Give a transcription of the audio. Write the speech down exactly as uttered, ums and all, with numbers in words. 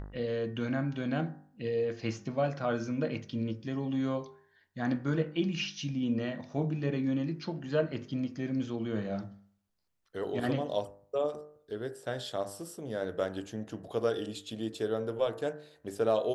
Eee, dönem dönem, eee, festival tarzında etkinlikler oluyor. Yani böyle el işçiliğine, hobilere yönelik çok güzel etkinliklerimiz oluyor ya. E, o zaman Yani aslında evet sen şanslısın yani bence. Çünkü bu kadar el işçiliği çevrende varken mesela